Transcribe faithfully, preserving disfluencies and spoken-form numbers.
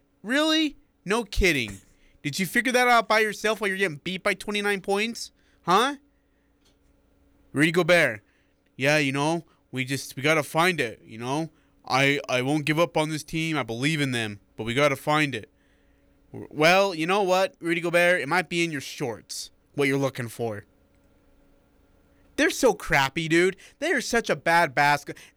Really? No kidding. Did you figure that out by yourself while you're getting beat by twenty-nine points? Huh? Rudy Gobert. Yeah, you know, we just, we gotta find it, you know? I, I won't give up on this team. I believe in them, but we gotta find it. Well, you know what, Rudy Gobert? It might be in your shorts, what you're looking for. They're so crappy, dude. They are such a bad basket.